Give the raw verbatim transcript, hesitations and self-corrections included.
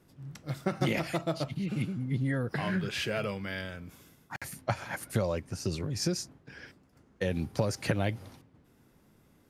Yeah, you're. I'm the Shadow Man. I, I feel like this is racist, and plus, can I?